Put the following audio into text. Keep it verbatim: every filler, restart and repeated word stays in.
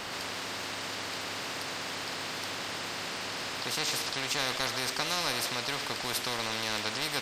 То есть я сейчас подключаю каждый из каналов и смотрю, в какую сторону мне надо двигаться.